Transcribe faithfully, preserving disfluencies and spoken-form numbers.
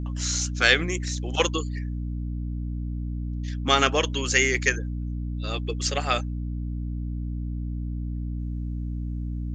فاهمني؟ وبرضه ما انا برضه زي كده. آه، ب- بصراحه